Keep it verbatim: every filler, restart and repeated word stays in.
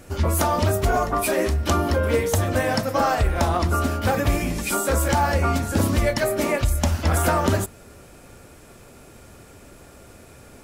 Pasaules brauciet, tu prieks ir neatvairāms, kad visas raizes liekas miegs, pasaules